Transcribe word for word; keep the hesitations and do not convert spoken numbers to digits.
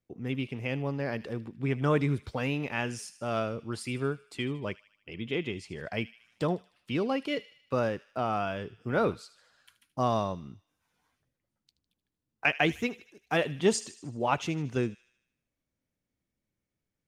maybe you can hand one there. I, I, we have no idea who's playing as uh, receiver too. Like maybe J J's here. I don't feel like it, but uh, who knows? Um, I, I think I, just watching the